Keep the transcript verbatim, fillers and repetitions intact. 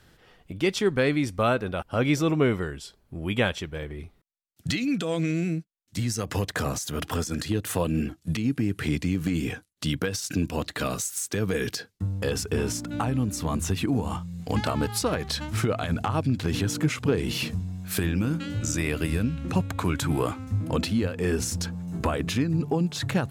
Get your baby's butt into Huggies Little Movers. We got you, baby. Ding Dong! Dieser Podcast wird präsentiert von D B P D W, die besten Podcasts der Welt. Es ist einundzwanzig Uhr und damit Zeit für ein abendliches Gespräch. Filme, Serien, Popkultur. Und hier ist bei Gin und Kerzen